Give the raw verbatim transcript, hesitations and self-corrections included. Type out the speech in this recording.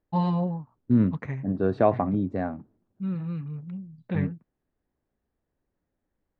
哦嗯，，OK，选择消防役这样。嗯嗯嗯嗯，对，嗯